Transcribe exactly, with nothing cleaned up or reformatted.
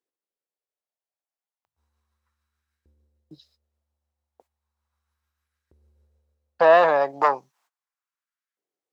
হ্যাঁ, হ্যাঁ, একদম।